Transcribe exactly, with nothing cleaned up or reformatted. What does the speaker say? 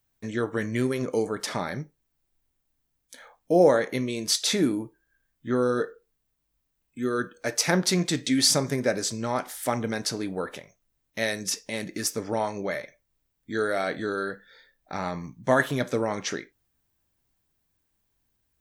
and you're renewing over time. Or it means two, you're you're attempting to do something that is not fundamentally working and and is the wrong way. You're uh, you're um, barking up the wrong tree.